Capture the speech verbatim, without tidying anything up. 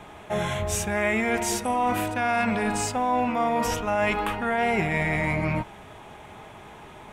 Say it soft and it's almost like praying.